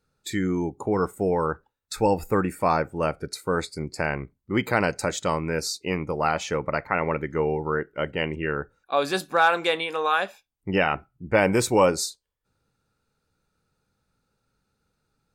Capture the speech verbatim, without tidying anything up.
to quarter four, twelve thirty-five left. It's first and ten. We kind of touched on this in the last show, but I kind of wanted to go over it again here. Oh, is this Bradham getting eaten alive? Yeah. Ben, this was...